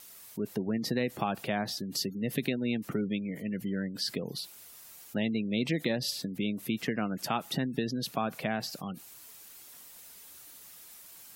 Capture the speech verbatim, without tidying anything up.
with the Win Today podcast and significantly improving your interviewing skills, landing major guests and being featured on a top ten business podcast on